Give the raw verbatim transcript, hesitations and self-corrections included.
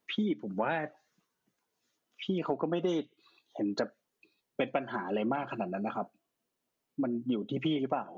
พี่ผมว่าพี่เขาก็ไม่ได้เห็นจะเป็นปัญหาอะไรมากขนาดนั้นนะครับมันอยู่ที่พี่หรือเปล่า